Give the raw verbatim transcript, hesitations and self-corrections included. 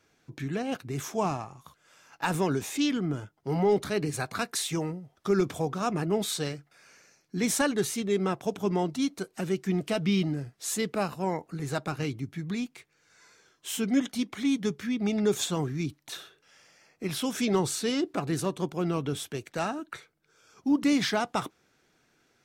populaire des foires. Avant le film, on montrait des attractions que le programme annonçait. Les salles de cinéma proprement dites, avec une cabine séparant les appareils du public, se multiplient depuis mille neuf cent huit. Elles sont financées par des entrepreneurs de spectacles ou déjà par